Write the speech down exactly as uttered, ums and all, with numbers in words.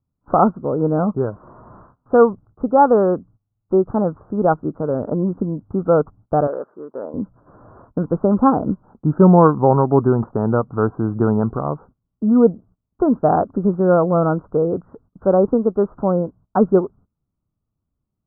possible, you know? Yeah. So together, they kind of feed off each other, and you can do both better if you're doing them at the same time. Do you feel more vulnerable doing stand-up versus doing improv? You would think that, because you're alone on stage. But I think at this point, I feel